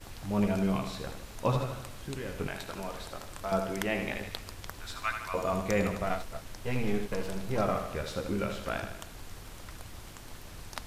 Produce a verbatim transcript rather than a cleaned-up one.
monia nyansseja. Osa syrjäytyneistä nuorista päätyy jengeihin, jossa väkivalta on keino päästä jengiyhteisön hierarkiassa ylöspäin.